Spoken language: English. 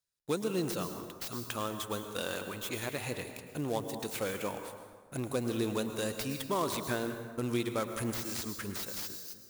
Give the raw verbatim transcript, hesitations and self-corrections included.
Gwendolyn's aunt sometimes went there when she had a headache and wanted to throw it off, and Gwendolyn went there to eat marzipan and read about princes and princesses.